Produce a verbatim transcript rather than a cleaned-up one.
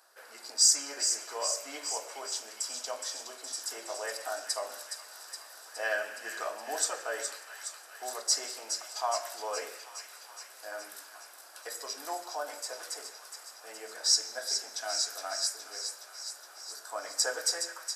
You can see that you've got a vehicle approaching the T-junction looking to take a left-hand turn. Um, you've got a motorbike overtaking a parked lorry. Um, if there's no connectivity, then you've got a significant chance of an accident with, with connectivity.